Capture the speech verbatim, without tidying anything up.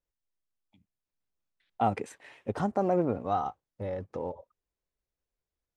あ、オッケーです。え、簡単な部分は、えっと